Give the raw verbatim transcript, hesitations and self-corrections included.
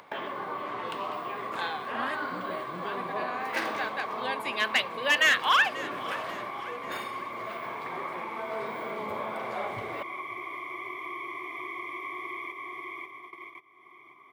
แต่เพื่อนสิงานแต่งเพื่อนอ่ะโอ๊ย